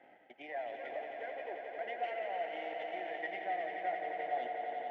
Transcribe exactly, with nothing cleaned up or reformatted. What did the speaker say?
ဒီကြီးတာကိုသိပါမနေ့ကတော့ဒီမကြီးပဲဒီနေ့ကတော့စတော့တော့